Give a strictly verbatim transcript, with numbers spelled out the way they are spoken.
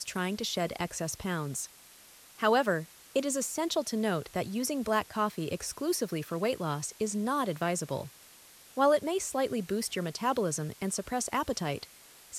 trying to shed excess pounds. However, it is essential to note that using black coffee exclusively for weight loss is not advisable. While it may slightly boost your metabolism and suppress appetite,